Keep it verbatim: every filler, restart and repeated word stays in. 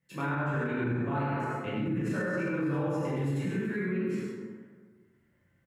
Smile journey with Bites, and you can start seeing results in just two to three weeks.